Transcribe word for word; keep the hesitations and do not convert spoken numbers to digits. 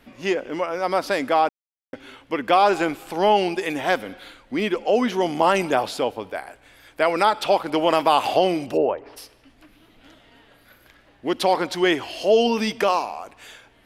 He, I'm not saying God, but God is enthroned in heaven. We need to always remind ourselves of that, that we're not talking to one of our homeboys. We're talking to a holy God